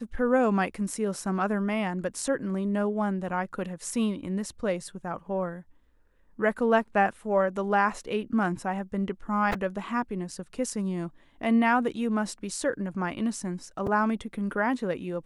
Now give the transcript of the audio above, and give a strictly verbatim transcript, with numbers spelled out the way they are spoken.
The Perrault might conceal some other man, but certainly no one that I could have seen in this place without horror. Recollect that for the last eight months I have been deprived of the happiness of kissing you, and now that you must be certain of my innocence, allow me to congratulate you